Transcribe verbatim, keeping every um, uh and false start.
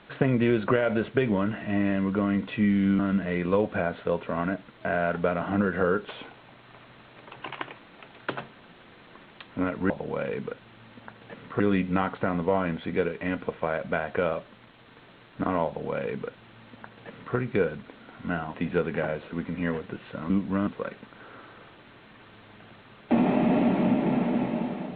thing to do is grab this big one, and we're going to run a low pass filter on it at about one hundred hertz. Not really all the way, but it really knocks down the volume, so you got to amplify it back up. Not all the way, but pretty good amount. These other guys, so we can hear what this sound runs like.